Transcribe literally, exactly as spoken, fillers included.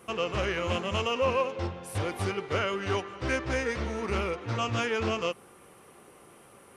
La la la la la la la, să ți-l beau eu de pe gură. La la la la.